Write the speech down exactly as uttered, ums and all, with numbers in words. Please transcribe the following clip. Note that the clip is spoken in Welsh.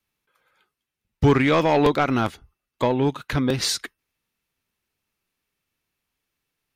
Bwriodd olwg arnaf, golwg cymysg.